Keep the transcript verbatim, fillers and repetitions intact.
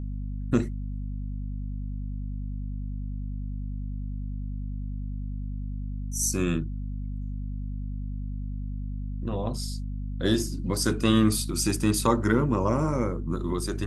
Sim. Nossa. Aí você tem, vocês têm só grama lá? Você tem